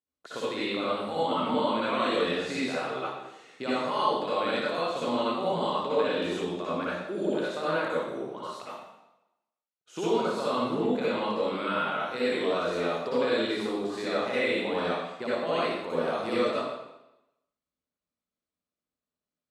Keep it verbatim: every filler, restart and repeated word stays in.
eksotiikan oman maamme rajojen sisällä ja auttaa meitä katsomaan omaa todellisuuttamme uudesta näkökulmasta. Suomessa on lukematon määrä erilaisia todellisuuksia, heimoja ja paikkoja, joita